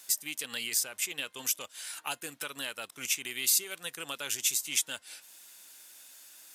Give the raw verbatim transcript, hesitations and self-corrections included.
Действительно, есть сообщение о том, что от интернета отключили весь Северный Крым, а также частично